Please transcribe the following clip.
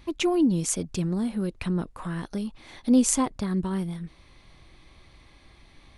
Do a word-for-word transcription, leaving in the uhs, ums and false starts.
"I join you," said Dimmler, who had come up quietly, and he sat down by them.